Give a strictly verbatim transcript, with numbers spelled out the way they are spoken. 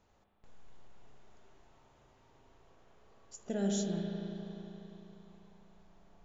страшно